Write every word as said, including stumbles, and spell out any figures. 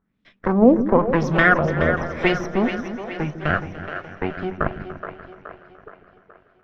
The newspaper is managed by free speech, free thought, free people.